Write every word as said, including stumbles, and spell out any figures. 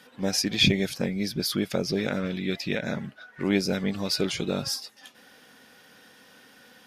مسیری شگفت‌انگیز به سوی فضای عملیاتی امن روی زمین حاصل شده است.